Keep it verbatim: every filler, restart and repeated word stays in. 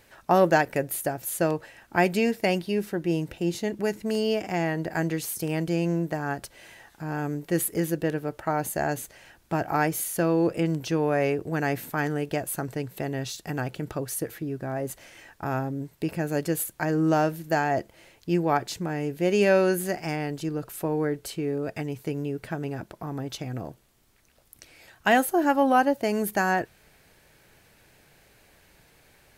all of that good stuff. So I do thank you for being patient with me and understanding that um, this is a bit of a process, but I so enjoy when I finally get something finished and I can post it for you guys, um, because I just, I love that you watch my videos and you look forward to anything new coming up on my channel. I also have a lot of things that